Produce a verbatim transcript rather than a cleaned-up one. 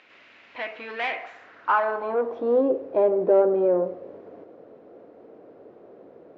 Papulex, Ionil T and Dermale.